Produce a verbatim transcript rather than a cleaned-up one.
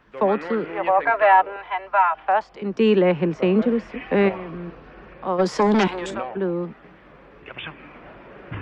fortid i rockerverdenen. Han var først en del af Hells Angels, øh, og siden er han jo så blevet